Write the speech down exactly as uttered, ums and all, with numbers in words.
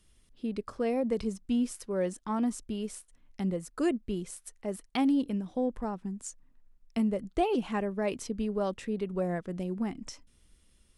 He declared that his beasts were as honest beasts and as good beasts as any in the whole province, and that they had a right to be well treated wherever they went.